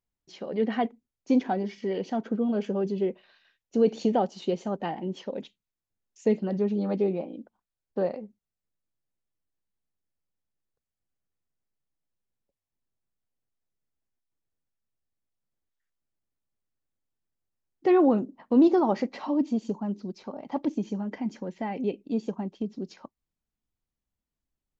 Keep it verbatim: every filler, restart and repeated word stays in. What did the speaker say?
球，就他经常就是上初中的时候，就是就会提早去学校打篮球，所以可能就是因为这个原因吧。对，但是我我们一个老师超级喜欢足球，哎，他不仅喜欢看球赛，也也喜欢踢足球。